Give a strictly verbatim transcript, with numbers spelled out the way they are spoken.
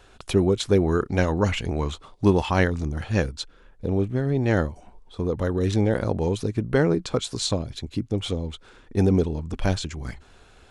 through which they were now rushing was little higher than their heads, and was very narrow, so that by raising their elbows they could barely touch the sides and keep themselves in the middle of the passageway.